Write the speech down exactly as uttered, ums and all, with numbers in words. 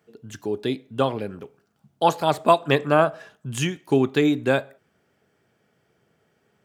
du côté d'Orlando. On se transporte maintenant du côté de